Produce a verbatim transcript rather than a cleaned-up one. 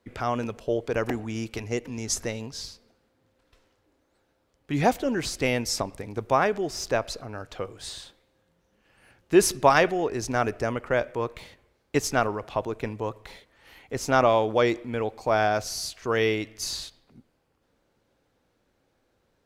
pounding the pulpit every week and hitting these things. But you have to understand something. The Bible steps on our toes. This Bible is not a Democrat book. It's not a Republican book. It's not a white, middle class, straight,